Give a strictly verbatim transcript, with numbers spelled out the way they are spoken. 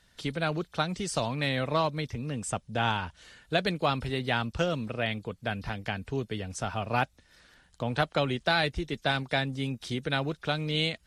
ขีปนาวุธครั้งที่สองในรอบไม่ถึงหนึ่งสัปดาห์และเป็นความพยายามเพิ่มแรงกดดันทางการทูตไปยังสหรัฐกองทัพเกาหลีใต้ที่ติดตามการยิงขีปนาวุธครั้งนี้